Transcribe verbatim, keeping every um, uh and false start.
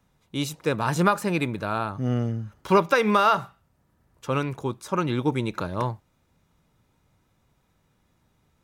이십 대 마지막 생일입니다. 음. 부럽다 임마. 저는 곧 서른일곱이니까요.